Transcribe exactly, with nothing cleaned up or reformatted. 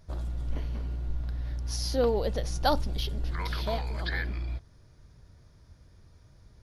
So it's a stealth mission for Catwoman.